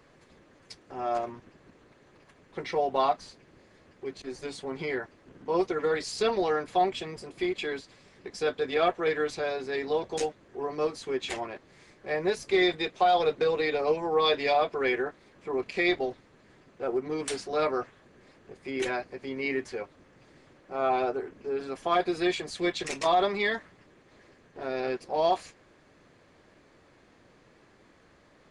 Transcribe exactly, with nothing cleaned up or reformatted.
um, control box, which is this one here. Both are very similar in functions and features, except that the operators has a local or remote switch on it. And this gave the pilot ability to override the operator through a cable that would move this lever if he, uh, if he needed to. Uh, there, there's a five position switch in the bottom here. Uh, it's off,